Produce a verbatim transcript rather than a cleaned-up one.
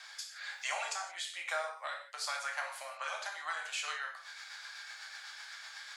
The only time you speak out, right, besides like having fun, but the only time you really have to show your